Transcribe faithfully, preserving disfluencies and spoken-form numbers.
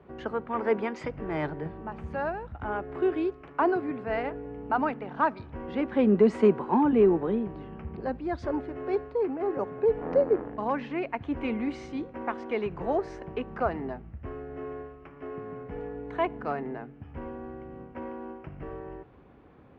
Je reprendrais bien de cette merde. Ma sœur a un prurite anovulvaire. Maman était ravie. J'ai pris une de ces branlées au bridge. La bière, ça me fait péter, mais alors péter. Roger a quitté Lucie parce qu'elle est grosse et conne. Très conne.